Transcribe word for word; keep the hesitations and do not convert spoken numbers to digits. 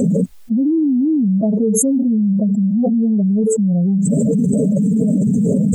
What do you mean that there's something that can help you in the medicine?